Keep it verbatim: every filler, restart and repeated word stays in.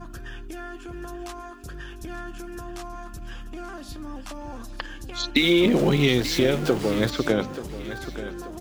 Sí, oye, es cierto, con eso que con eso que